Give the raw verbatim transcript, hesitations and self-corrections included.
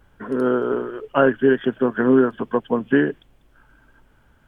uh, hay actividades que tengo que no voy a estar para